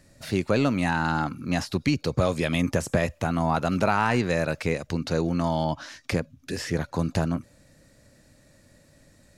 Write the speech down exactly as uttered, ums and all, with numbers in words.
Sì, quello mi ha, mi ha stupito. Poi ovviamente aspettano Adam Driver, che appunto è uno che si raccontano